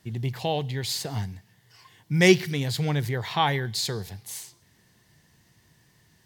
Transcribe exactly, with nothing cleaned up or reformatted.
to be called your son. Make me as one of your hired servants.